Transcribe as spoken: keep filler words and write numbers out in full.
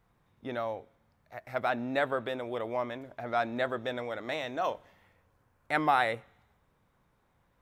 You know, have I never been with a woman? Have I never been with a man? No. Am I